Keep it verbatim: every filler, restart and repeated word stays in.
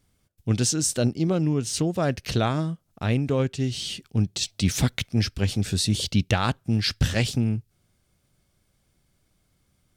Und es ist dann immer nur so weit klar, eindeutig und die Fakten sprechen für sich, die Daten sprechen.